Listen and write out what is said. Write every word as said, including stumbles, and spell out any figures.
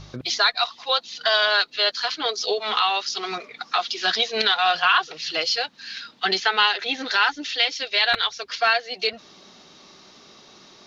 Ich sage auch kurz, äh, wir treffen uns oben auf so einem, auf dieser riesen äh, Rasenfläche. Und ich sag mal, riesen Rasenfläche wäre dann auch so quasi den